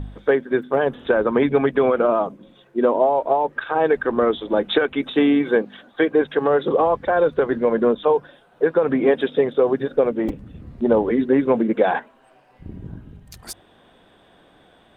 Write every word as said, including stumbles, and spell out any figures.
the face of this franchise. I mean, he's going to be doing, uh, you know, all all kind of commercials like Chuck E. Cheese and fitness commercials, all kind of stuff he's going to be doing. So it's going to be interesting. So we're just going to be, you know, he's, he's going to be the guy.